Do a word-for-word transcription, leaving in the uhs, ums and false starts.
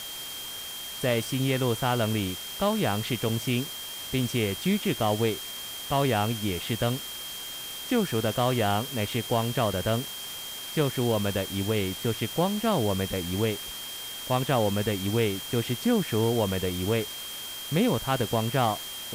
在新耶路撒冷里，羔羊是中心，并且居至高位，羔羊也是灯。救赎的羔羊乃是光照的灯，救赎我们的一位就是光照我们的一位，光照我们的一位就是救赎我们的一位。没有他的光照，